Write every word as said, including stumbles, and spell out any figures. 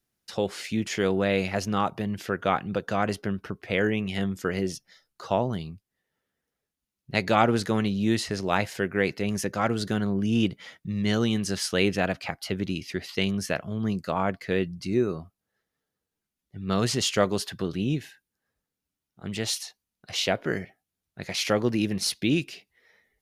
whole future away has not been forgotten, but God has been preparing him for his calling. That God was going to use his life for great things, that God was going to lead millions of slaves out of captivity through things that only God could do. And Moses struggles to believe. I'm just a shepherd. Like, I struggle to even speak.